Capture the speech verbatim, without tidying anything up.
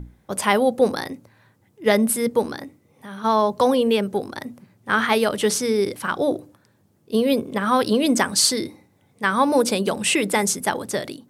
有财务部门、人资部门，然后供应链部门，然后还有就是法务、营运，然后营运长室，然后目前永续暂时在我这里。